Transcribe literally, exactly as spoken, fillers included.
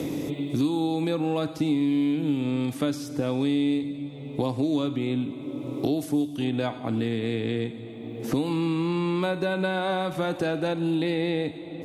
ذو مرة فاستوي وهو بالأفق الأعلى ثم دنا فتدلي